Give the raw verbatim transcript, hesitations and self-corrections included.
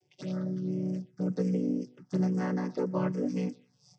totally Telangana के border में